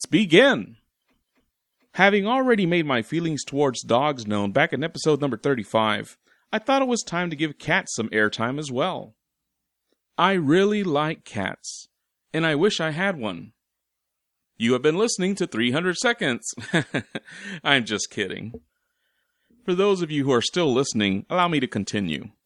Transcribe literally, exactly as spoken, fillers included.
Let's begin. Having already made my feelings towards dogs known back in episode number thirty-five, I thought it was time to give cats some airtime as well. I really like cats, and I wish I had one. You have been listening to three hundred seconds. I'm just kidding. For those of you who are still listening, allow me to continue.